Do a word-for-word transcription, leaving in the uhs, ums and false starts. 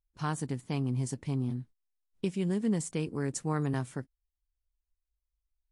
positive thing in his opinion. If you live in a state where it's warm enough for